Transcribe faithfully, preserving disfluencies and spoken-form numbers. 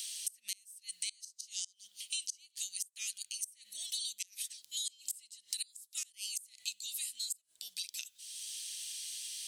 semestre deste ano indica o Estado em segundo lugar no índice de transparência e governança pública.